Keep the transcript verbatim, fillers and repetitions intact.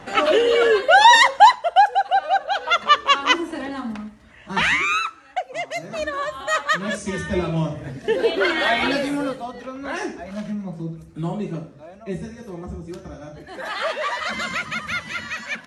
será el amor. No existe el amor. Ahí nacimos nosotros, ¿no? Ahí nacimos nosotros. No, mija. Ese día tu mamá se nos iba a tragar.